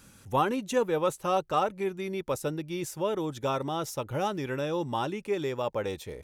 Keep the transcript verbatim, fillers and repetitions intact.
વાણિજ્ય વ્યવસ્થા કારકિર્દીની પસંદગી સ્વ રોજગારમાં સઘળા નિર્ણયો માલિકે લેવા પડે છે.